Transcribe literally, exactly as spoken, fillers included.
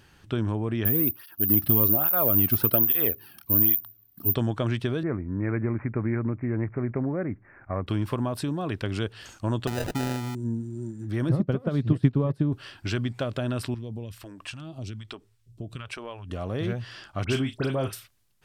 To im hovorí, hej, veď niekto vás nahráva, niečo sa tam deje. Oni o tom okamžite vedeli. Nevedeli si to vyhodnotiť a nechceli tomu veriť. Ale tú informáciu mali. Takže ono to vieme no, si predstaviť tú situáciu, že by tá tajná služba bola funkčná a že by to pokračovalo ďalej. Že? A že by treba